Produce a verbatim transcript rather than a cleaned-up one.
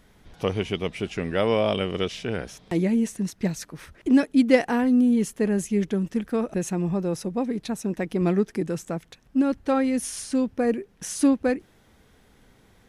Trochę się to przeciągało, ale wreszcie jest. A ja jestem z Piasków. No idealnie jest teraz jeżdżą tylko te samochody osobowe i czasem takie malutkie dostawcze. No to jest super, super.